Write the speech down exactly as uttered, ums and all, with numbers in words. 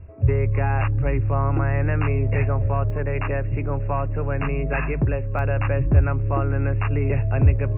Big God, pray for all my enemies. They gon' fall to their death, she gon' fall to her knees. I get blessed by the best and I'm falling asleep. A nigga